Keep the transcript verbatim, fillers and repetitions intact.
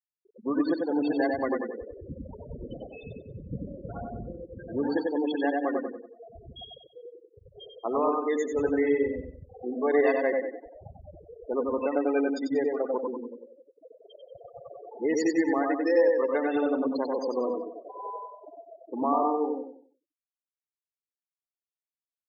Judicial commission ಯಾಕೆ ಮಾಡಿದ್ರು? Judicial commission ಯಾಕೆ ಮಾಡಿದ್ರು? ಹಲವಾರು ಕೇಸುಗಳಲ್ಲಿ ಇನ್ಕ್ವೈರಿ ಯಾಕಾಯ್ತು? ಕೆಲವು ಪ್ರಕರಣಗಳಲ್ಲಿ ಸಿಬಿಐ ಕೂಡ ಕೊಟ್ಟಿದ್ರು. ಎ ಸಿ ಬಿ ಮಾಡಿದ್ದೇ ಪ್ರಕರಣಗಳನ್ನು ಮುಚ್ಚಾಕ ಸಲುವಾಗಿ. ಸುಮಾರು